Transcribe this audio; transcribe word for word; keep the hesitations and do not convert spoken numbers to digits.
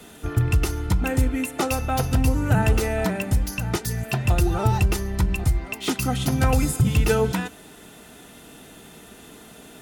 My baby's all about the moolah, yeah. Allah, she crushing on whiskey though.